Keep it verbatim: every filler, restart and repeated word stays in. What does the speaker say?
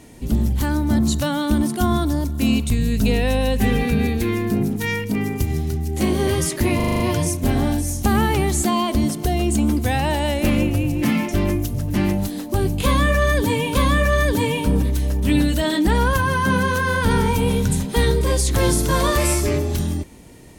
How much fun it's gonna be together this Christmas. Fireside is blazing bright. We're caroling, caroling through the night. And this Christmas